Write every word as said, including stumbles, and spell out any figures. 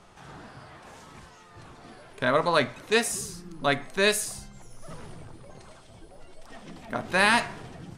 Okay, what about like this? Like this? Got that.